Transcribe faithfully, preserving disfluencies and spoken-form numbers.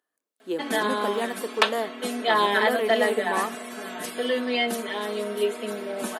என் பொண்ணு kaliyanathukulla Yung, uh, ano talaga, tuloy mo yan, uh, yung blessing mo.